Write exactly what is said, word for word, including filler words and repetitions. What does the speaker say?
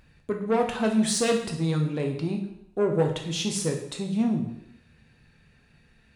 But what have you said to the young lady, or what has she said to you?"